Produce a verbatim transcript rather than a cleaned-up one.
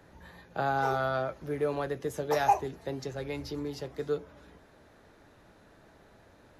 व्हिडिओमध्ये ते सगळे असतील, त्यांच्या सगळ्यांची मी शक्यतो